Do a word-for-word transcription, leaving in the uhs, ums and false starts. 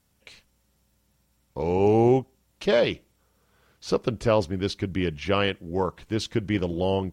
Okay. Something tells me this could be a giant work. This could be the long